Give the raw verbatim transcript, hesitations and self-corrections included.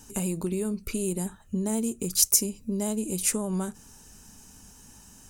ahaiguru y'omupiira nari ekiti nari ekyoma.